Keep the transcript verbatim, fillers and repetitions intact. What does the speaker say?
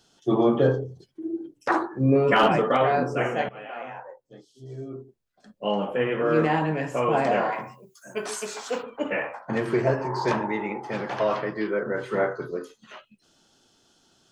Who moved it? Moved Councilor Browse, second by Abbott. Thank you. All in favor? Unanimous by Abbott. Okay. And if we had to extend the meeting at ten o'clock, I do that retroactively.